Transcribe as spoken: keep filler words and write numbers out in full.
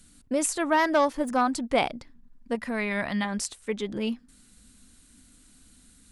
Mister Randolph has gone to bed, the courier announced frigidly.